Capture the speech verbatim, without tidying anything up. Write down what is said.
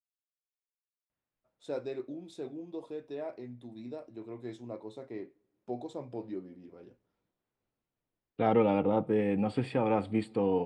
O sea, tener un segundo G T A en tu vida, yo creo que es una cosa que pocos han podido vivir, vaya. Claro, la verdad, eh, no sé si habrás visto